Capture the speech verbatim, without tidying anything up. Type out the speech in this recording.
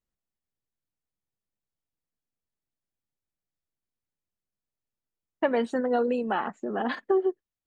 特别是那个立马是吗？